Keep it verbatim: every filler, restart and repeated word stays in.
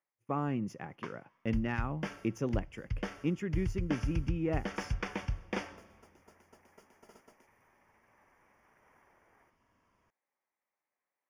defines Acura, and now it's electric. Introducing the Z D X.